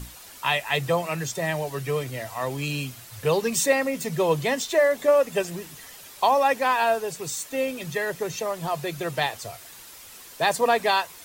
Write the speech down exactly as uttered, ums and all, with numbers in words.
I, I don't understand what we're doing here. Are we building Sammy to go against Jericho? Because we, all I got out of this was Sting and Jericho showing how big their bats are. That's what I got.